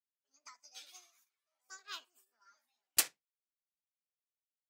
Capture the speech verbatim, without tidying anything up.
可能导致人身伤害致死亡。